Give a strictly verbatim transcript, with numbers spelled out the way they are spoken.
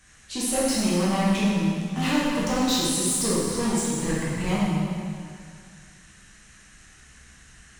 She said to me one afternoon, I hope the Duchess is still pleased with her companion.